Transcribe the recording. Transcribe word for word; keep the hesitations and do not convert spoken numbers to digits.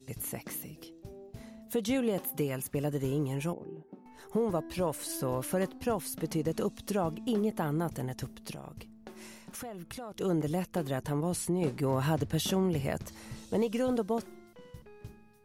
väldigt sexig. För Juliets del spelade det ingen roll. Hon var proffs och för ett proffs betydde ett uppdrag inget annat än ett uppdrag. Självklart underlättade det att han var snygg och hade personlighet, men i grund och botten